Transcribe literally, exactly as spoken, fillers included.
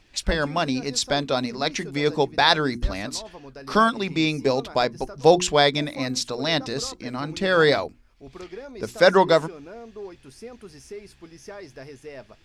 taxpayer money it's spent on electric vehicle battery plants currently being built by Volkswagen and Stellantis in Ontario. The federal government